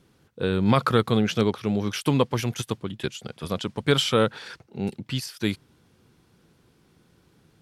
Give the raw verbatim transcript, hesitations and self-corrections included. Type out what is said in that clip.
makroekonomicznego, który mówił, sztum na poziom czysto polityczny. To znaczy, po pierwsze, PiS w tej